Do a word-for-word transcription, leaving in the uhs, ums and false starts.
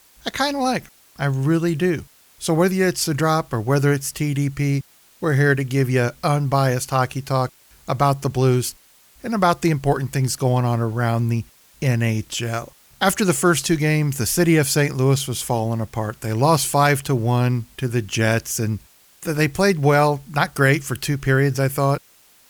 I kind of like. I really do. So whether it's the Drop or whether it's T D P, we're here to give you unbiased hockey talk about the Blues and about the important things going on around the N H L. After the first two games, the city of Saint Louis was falling apart. They lost five to one to the Jets, and they played well, not great for two periods, I thought.